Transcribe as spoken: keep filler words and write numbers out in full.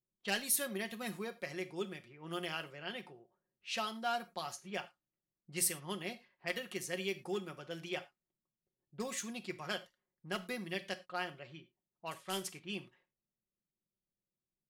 चालीसवें minute में हुए पहले गोल में भी उन्होंने आर वेराने को शानदार पास दिया, जिसे उन्होंने हेडर के जरिए गोल में बदल दिया। दो शून्य की बढ़त नब्बे मिनट तक कायम रही और फ्रांस की टीम